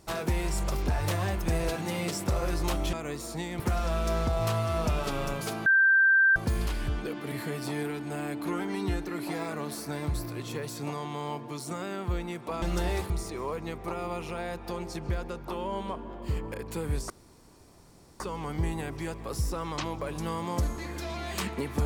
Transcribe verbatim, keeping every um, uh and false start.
Весь повторять, вернее, стой измучай с ним раз. Да приходи, родная, крой меня трехъярусным. Встречайся, но мы оба знаем, вы не паных. Сегодня провожает он тебя до дома. Это вес Сома меня бьет по самому больному. Не